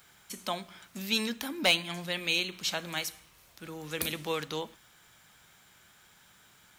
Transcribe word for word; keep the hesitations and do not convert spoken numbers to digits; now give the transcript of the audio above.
Esse tom vinho também, é um vermelho puxado mais pro vermelho bordô.